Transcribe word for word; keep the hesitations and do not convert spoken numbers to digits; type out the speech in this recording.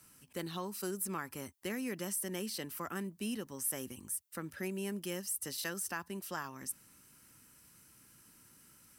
Then Whole Foods Market. They're your destination for unbeatable savings. From premium gifts to show-stopping flowers.